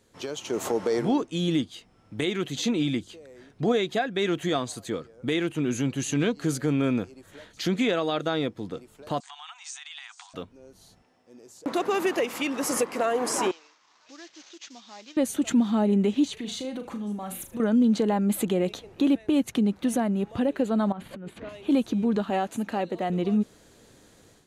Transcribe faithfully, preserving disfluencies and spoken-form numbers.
Bu iyilik. Beyrut için iyilik. Bu heykel Beyrut'u yansıtıyor. Beyrut'un üzüntüsünü, kızgınlığını. Çünkü yaralardan yapıldı. Patlamanın izleriyle yapıldı. On top of it, I feel this is a crime scene. Burası suç mahalli ve suç mahallinde hiçbir şeye dokunulmaz. Buranın incelenmesi gerek. Gelip bir etkinlik düzenleyip para kazanamazsınız. Hele ki burada hayatını kaybedenlerin